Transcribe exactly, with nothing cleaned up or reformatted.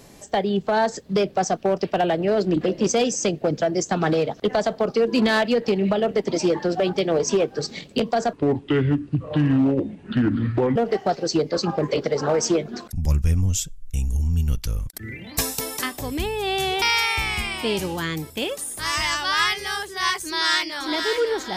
Las tarifas del pasaporte para el año dos mil veintiséis se encuentran de esta manera. El pasaporte ordinario tiene un valor de trescientos veinte mil novecientos y el pasaporte ejecutivo tiene un valor de cuatrocientos cincuenta y tres mil novecientos. Volvemos en un minuto. A comer. Pero antes, a lavarnos las manos. Lavémonos las